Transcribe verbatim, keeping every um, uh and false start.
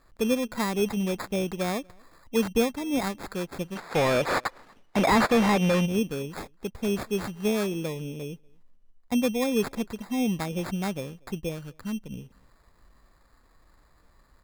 The little cottage in which they dwelt was built on the outskirts of a forest, and as they had no neighbors, the place was very lonely, and the boy was kept at home by his mother to bear her company.